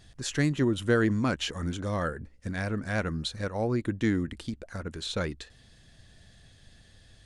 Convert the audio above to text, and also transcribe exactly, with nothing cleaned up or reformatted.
The stranger was very much on his guard, and Adam Adams had all he could do to keep out of his sight.